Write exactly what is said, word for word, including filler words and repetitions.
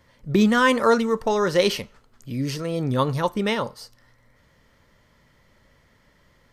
Benign early repolarization, usually in young healthy males.